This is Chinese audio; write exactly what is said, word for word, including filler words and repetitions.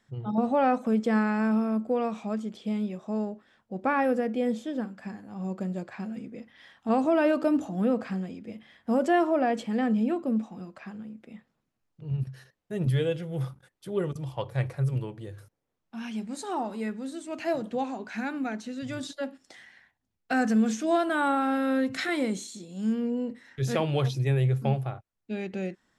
然嗯后后来回家过了好几天以后，我爸又在电视上看，然后跟着看了一遍，然后后来又跟朋友看了一遍，然后再后来前两天又跟朋友看了一遍。嗯，那你觉得这部就为什么这么好看，看这么多遍？啊，也不是好，也不是说它有多好看吧，其实就嗯，是，呃，怎么说呢，看也行，就消磨时间的一个方法。对对